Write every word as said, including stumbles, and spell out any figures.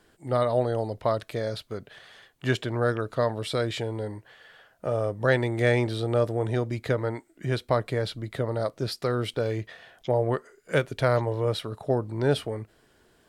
not only on the podcast, but just in regular conversation. And uh, Brandon Gaines is another one. He'll be coming, his podcast will be coming out this Thursday while we're at the time of us recording this one.